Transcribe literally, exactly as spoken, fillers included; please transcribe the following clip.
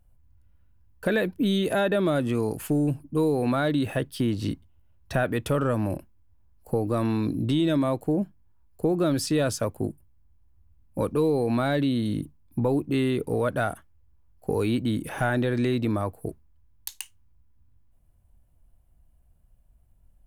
kala ɓi adamajo fuu ɗo mari hakkeji ta ɓe torra mo ko ngam dina mako ko ngam siyasako o ɗo mari bawɗe o waɗa ko o yiɗi ha nder leydi mako.